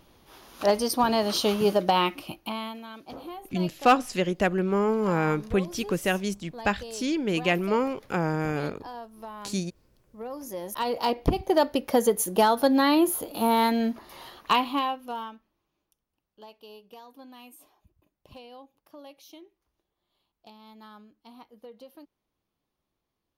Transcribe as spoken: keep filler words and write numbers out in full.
Une force véritablement euh, politique au service du parti, mais également euh, qui... I, I picked it up because it's galvanized and I have um, like a galvanized pail collection and um, I ha- they're different.